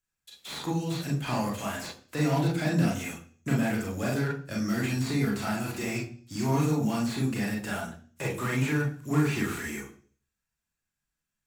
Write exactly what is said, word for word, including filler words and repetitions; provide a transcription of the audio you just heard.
Schools and power plants, they all depend on you. No matter the weather, emergency, or time of day, you're the ones who get it done. At Grainger, we're here for you.